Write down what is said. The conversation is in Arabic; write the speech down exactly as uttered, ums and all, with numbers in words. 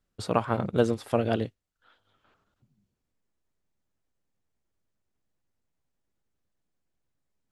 بصراحة لازم تتفرج عليه.